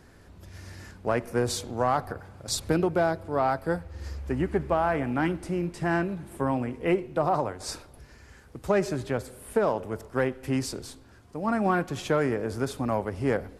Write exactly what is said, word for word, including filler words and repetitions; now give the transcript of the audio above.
Like this rocker, a spindleback rocker that you could buy in nineteen ten for only eight dollars. The place is just filled with great pieces. The one I wanted to show you is this one over here.